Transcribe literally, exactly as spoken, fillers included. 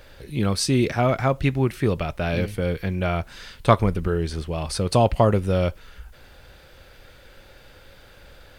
you know, see how, how people would feel about that. Mm. if uh, and uh, talking with the breweries as well. So it's all part of the